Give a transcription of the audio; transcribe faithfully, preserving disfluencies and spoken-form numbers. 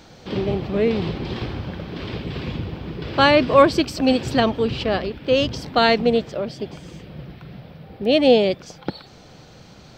Inland World. five or six minutes lang po siya. It takes five minutes or six minutes.